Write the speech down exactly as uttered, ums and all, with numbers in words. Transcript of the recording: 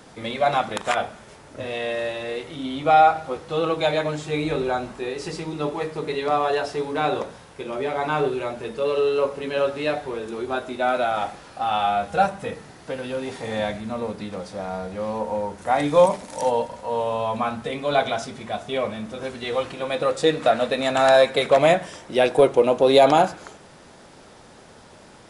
Me iban a apretar. Eh, y iba, pues todo lo que había conseguido durante ese segundo puesto que llevaba ya asegurado, que lo había ganado durante todos los primeros días, pues lo iba a tirar a, a traste. Pero yo dije, aquí no lo tiro, o sea, yo o caigo o, o mantengo la clasificación. Entonces llegó el kilómetro ochenta, no tenía nada de qué comer, ya el cuerpo no podía más.